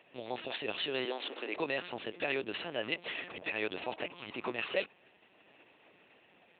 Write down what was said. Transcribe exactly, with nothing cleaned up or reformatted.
ont renforcé leur surveillance auprès des commerces en cette période de fin d'année, une période de forte activité commerciale.